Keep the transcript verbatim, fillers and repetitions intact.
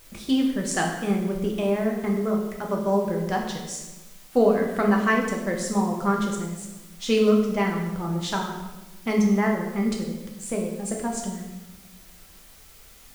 heave herself in with the air and look of a vulgar duchess, for from the height of her small consciousness she looked down upon the shop, and never entered it save as a customer.